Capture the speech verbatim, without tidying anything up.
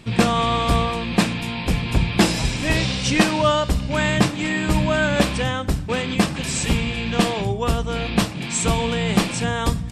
gone. I picked you up when you were down, when you could see no other soul in town.